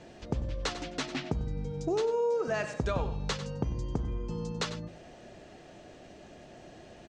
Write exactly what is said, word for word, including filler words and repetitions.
Woo, that's dope.